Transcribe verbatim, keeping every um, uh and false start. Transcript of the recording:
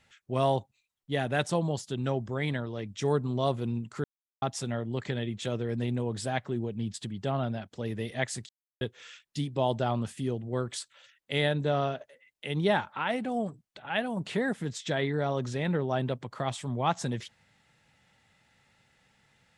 Well, yeah, that's almost a no-brainer. Like Jordan Love and Chris Watson are looking at each other and they know exactly what needs to be done on that play. They execute it, deep ball down the field works. And, uh, and yeah, I don't, I don't care if it's Jair Alexander lined up across from Watson. If